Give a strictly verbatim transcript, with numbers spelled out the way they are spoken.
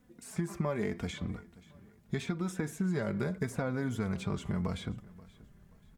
Sis Maria'ya taşındı. Yaşadığı sessiz yerde eserleri üzerine çalışmaya başladı.